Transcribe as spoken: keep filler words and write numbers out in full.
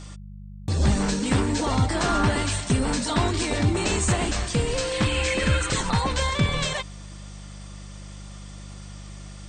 When you walk away, you don't hear me say please, oh baby.